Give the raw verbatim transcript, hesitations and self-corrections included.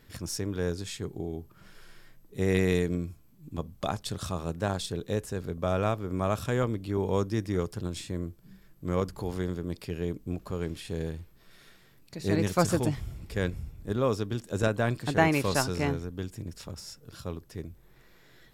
נכנסים לאיזשהו אה, מבט של חרדה, של עצב ובעלה, ובמהלך היום הגיעו עוד ידיעות על אנשים מאוד קרובים ומכירים, מוכרים ש... קשה לתפוס את זה. כן. לא, זה, בלתי, זה עדיין קשה עדיין לתפוס, אפשר, זה, כן. זה בלתי נתפס לחלוטין.